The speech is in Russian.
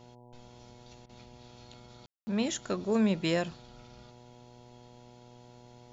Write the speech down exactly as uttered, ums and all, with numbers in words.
мишка гуммибер